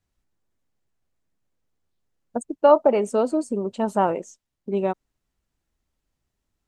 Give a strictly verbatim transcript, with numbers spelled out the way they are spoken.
Más que todo perezosos y muchas aves, digamos.